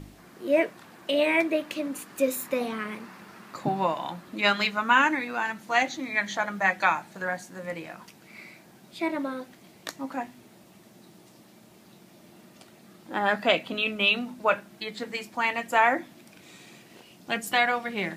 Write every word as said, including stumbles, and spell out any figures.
Yep, and they can just stay on. Cool. You gonna leave them on, or you want them flashing, or you're gonna shut them back off for the rest of the video? Shut them off. Okay. Uh, okay, can you name what each of these planets are? Let's start over here.